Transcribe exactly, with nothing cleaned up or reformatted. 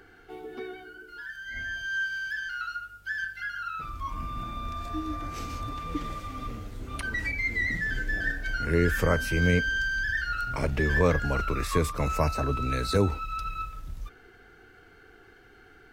Ei, frații mei, adevăr mărturisesc în fața lui Dumnezeu